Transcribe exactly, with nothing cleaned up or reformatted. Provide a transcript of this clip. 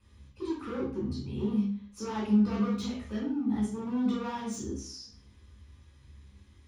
Could you quote them to me, so I can double-check them as the need arises?"